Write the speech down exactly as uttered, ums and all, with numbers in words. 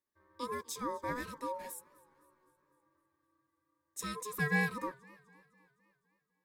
命を奪われています。チェンジ・ザ・ワールド。